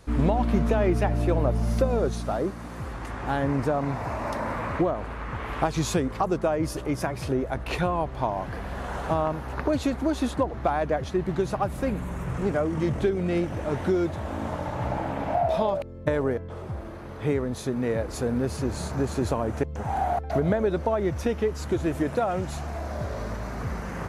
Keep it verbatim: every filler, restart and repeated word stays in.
Market day is actually on a Thursday, and um, well, as you see, other days it's actually a car park, um, which is which is not bad actually, because I think, you know, you do need a good park area here in St Neots, and this is this is ideal. Remember to buy your tickets, because if you don't,